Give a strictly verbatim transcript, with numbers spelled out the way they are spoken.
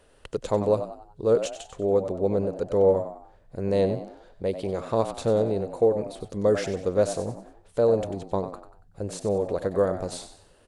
The tumbler lurched toward the woman at the door, and then, making a half-turn in accordance with the motion of the vessel, fell into his bunk and snored like a grampus.